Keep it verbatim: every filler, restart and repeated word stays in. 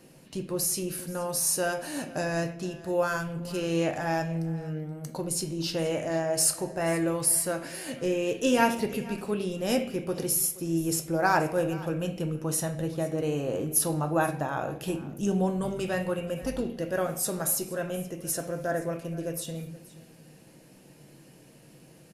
tipo Sifnos, eh, tipo anche, ehm, come si dice, eh, Scopelos eh, e altre più piccoline che potresti esplorare. Poi eventualmente mi puoi sempre chiedere, insomma, guarda, che io mo non mi vengono in mente tutte, però insomma sicuramente ti saprò dare qualche indicazione in più.